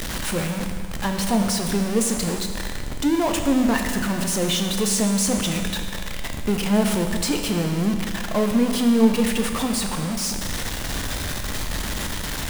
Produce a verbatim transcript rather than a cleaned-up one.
Friend, and thanks have been elicited, do not bring back the conversation to the same subject. Be careful, particularly, of making your gift of consequence.